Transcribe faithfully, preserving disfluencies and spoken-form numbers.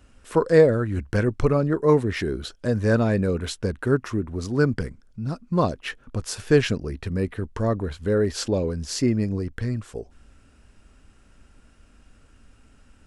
For air, you'd better put on your overshoes, and then I noticed that Gertrude was limping, not much, but sufficiently to make her progress very slow and seemingly painful.